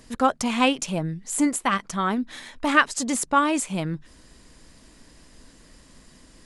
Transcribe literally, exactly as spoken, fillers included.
I've got to hate him since that time, perhaps to despise him.